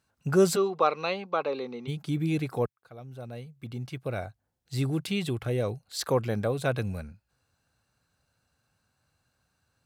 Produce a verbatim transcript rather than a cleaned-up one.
गोजौ बारनाय बादायलायनायनि गिबि रिकर्ड खालामजानाय बिदिन्थिफोरा जिगुथि जौथाइआव स्कटलेन्डआव जादोंमोन।